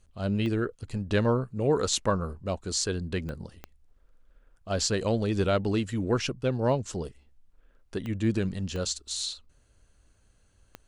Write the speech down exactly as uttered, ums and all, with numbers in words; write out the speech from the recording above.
I am neither a condemner nor a spurner, Malchus said indignantly. I say only that I believe you worship them wrongfully, that you do them injustice.